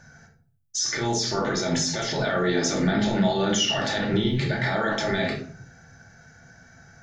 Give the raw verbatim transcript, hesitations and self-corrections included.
Skills represent special areas of mental knowledge or technique a character may